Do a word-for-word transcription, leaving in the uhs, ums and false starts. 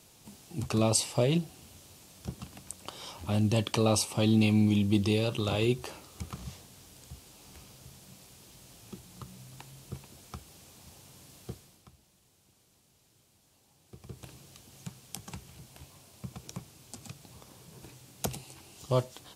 class file, and that class file name will be there like what